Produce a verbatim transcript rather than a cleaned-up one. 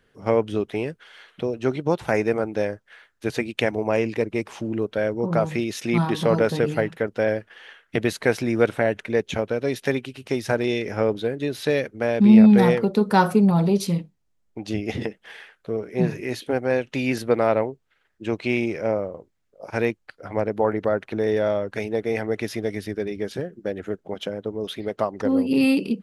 Herbs होती हैं, तो जो कि बहुत फायदेमंद है। जैसे कि कैमोमाइल करके एक फूल होता है, वो ओह। काफी स्लीप हाँ, बहुत डिसऑर्डर से बढ़िया। फाइट करता है। हिबिस्कस लीवर फैट के लिए अच्छा होता है। तो इस तरीके की कई सारे हर्ब्स हैं जिनसे मैं भी यहाँ हम्म, पे। आपको तो काफी नॉलेज है। जी। तो इस, हम्म। इसमें मैं टीज बना रहा हूँ, जो कि अ, हर एक हमारे बॉडी पार्ट के लिए या कहीं ना कहीं हमें किसी ना किसी तरीके से बेनिफिट पहुंचाए, तो मैं उसी में काम कर तो रहा हूँ। ये